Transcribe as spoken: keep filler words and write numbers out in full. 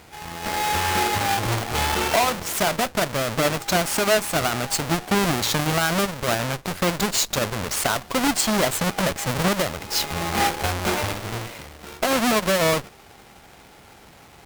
Od sada pa do devet časova sa vama će biti Miša Milanov, Bojana Tufekđić, Čedomir Savković i ja sam Aleksandra Medenović. Evo mnogo